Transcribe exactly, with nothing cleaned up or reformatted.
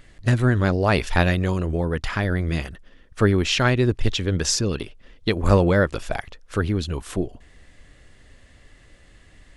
Never in my life had I known a more retiring man, for he was shy to the pitch of imbecility, yet well aware of the fact, for he was no fool.